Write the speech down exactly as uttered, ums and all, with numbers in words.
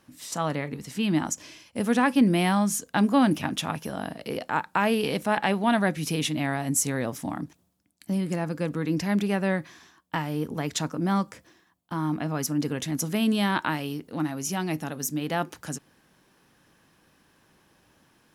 solidarity with the females. If we're talking males, I'm going Count Chocula. I, I if I, I want a Reputation era in serial form. I think we could have a good brooding time together. I like chocolate milk. Um, I've always wanted to go to Transylvania. I when I was young, I thought it was made up because